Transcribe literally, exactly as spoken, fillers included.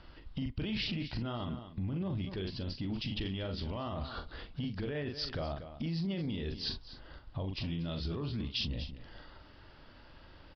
I prišli k nám mnohí kresťanskí učitelia z Vlách, i Grécka, i z Nemiec a učili nás rozlične.